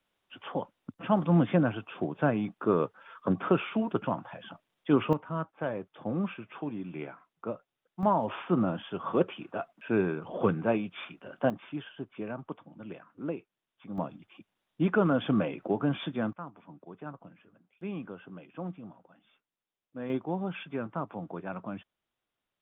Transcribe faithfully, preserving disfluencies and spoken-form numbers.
是错。川普总统现在是处在一个很特殊的状态上，就是说他在同时处理两个貌似呢是合体的，是混在一起的，但其实是截然不同的两类经贸议题。一个呢是美国跟世界上大部分国家的关税问题，另一个是美中经贸关系。美国和世界上大部分国家的关税